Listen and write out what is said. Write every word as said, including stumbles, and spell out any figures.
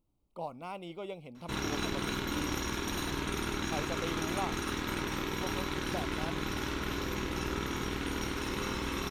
ก่อนหน้านี้ก็ยังเห็นทำตัวปกติใครจะไปรู้ล่ะพวกเขาคิดแบบนั้น